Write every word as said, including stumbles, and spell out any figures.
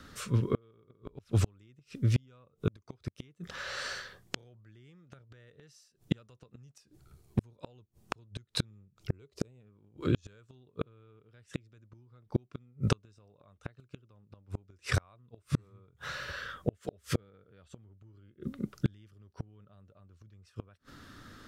of volledig via de korte keten. Het probleem daarbij is ja, dat dat niet voor alle producten lukt. Hè. Zuivel uh, rechtstreeks bij de boer gaan kopen, dat is al aantrekkelijker dan, dan bijvoorbeeld graan. Of, uh, of, of uh, ja, sommige boeren leveren ook gewoon aan de, aan de voedingsverwerking.